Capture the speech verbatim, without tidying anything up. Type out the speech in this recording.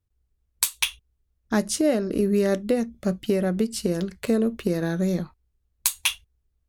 Acel i wi adek pa pyera abicel kelo pyera aryo.